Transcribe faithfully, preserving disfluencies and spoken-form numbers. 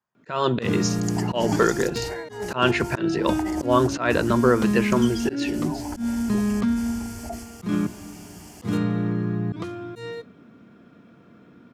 Colin Bass, Paul Burgess, Ton Scherpenzeel, alongside a number of additional musicians.